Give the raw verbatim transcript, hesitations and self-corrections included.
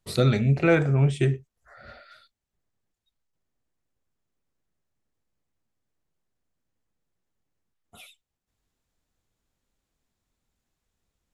森林之类的东西。